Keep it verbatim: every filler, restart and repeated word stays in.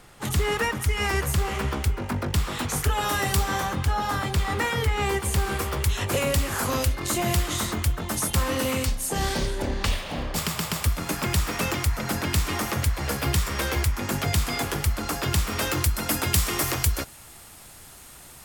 Тебе птицы строй ладонями лица. Или хочешь столица?